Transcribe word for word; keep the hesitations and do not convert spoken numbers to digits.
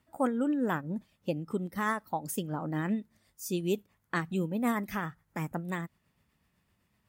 คนรุ่นหลังเห็นคุณค่าของสิ่งเหล่านั้นชีวิตอาจอยู่ไม่นานค่ะแต่ตำนาน